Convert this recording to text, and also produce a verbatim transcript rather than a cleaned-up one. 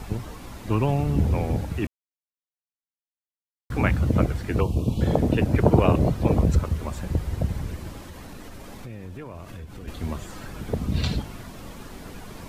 ドローンのいっぷんまえ買ったんですけど、結局はほとんど使ってません。えー、では、えーと、いきます。